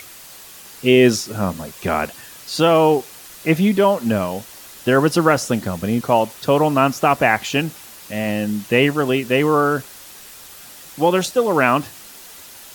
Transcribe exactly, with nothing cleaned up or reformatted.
is, oh my God. So if you don't know, there was a wrestling company called Total Nonstop Action, and they really, they were, well, they're still around.